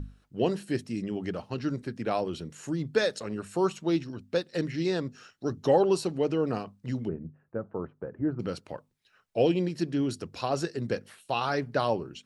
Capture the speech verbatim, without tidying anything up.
one hundred fifty dollars and you will get one hundred fifty dollars in free bets on your first wager with BetMGM, regardless of whether or not you win that first bet. Here's the best part. All you need to do is deposit and bet five dollars